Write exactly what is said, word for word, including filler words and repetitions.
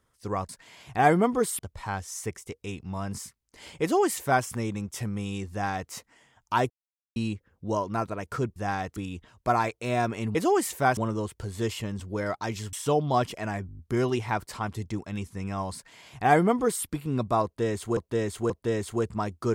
throughout. And I remember the past six to eight months, it's always fascinating to me that I be, well, not that I could that be, but I am in, it's always fast one of those positions where I just so much and I barely have time to do anything else. And I remember speaking about this with this, with this, with my good